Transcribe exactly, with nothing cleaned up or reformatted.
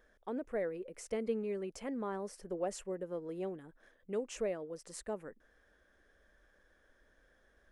On the prairie, extending nearly ten miles to the westward of the Leona, no trail was discovered.